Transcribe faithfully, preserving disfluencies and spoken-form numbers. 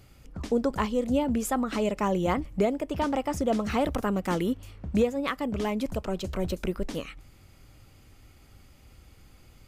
untuk akhirnya bisa meng-hire kalian, dan ketika mereka sudah meng-hire pertama kali, biasanya akan berlanjut ke project-project berikutnya.